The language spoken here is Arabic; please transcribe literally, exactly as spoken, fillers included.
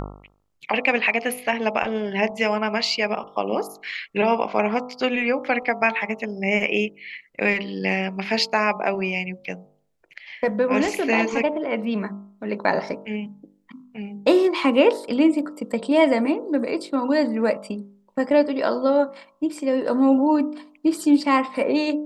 اركب الحاجات السهله بقى الهاديه وانا ماشيه بقى خلاص، اللي هو بقى فرهدت طول اليوم، فاركب بقى الحاجات اللي هي ايه، اللي ما فيهاش تعب قوي يعني وكده. طب بس بمناسبة بقى زك... الحاجات القديمة أقول لك بقى على حاجة. مم. مم. ايه الحاجات اللي انت كنت بتاكليها زمان ما بقتش موجودة دلوقتي؟ فاكرة تقولي الله، نفسي لو يبقى موجود، نفسي مش عارفة ايه.